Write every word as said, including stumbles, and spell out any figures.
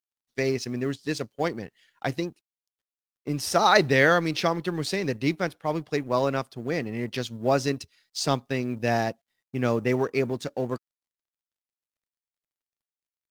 face. I mean, there was disappointment. I think inside there, I mean, Sean McDermott was saying the defense probably played well enough to win, and it just wasn't something that, you know, they were able to overcome.